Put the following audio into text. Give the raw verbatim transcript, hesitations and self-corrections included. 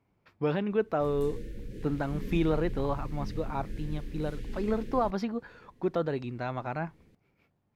Bahkan gue tahu tentang filler itu, maksud gue artinya filler. Filler tuh apa sih? Gue gue tahu dari Gintama karena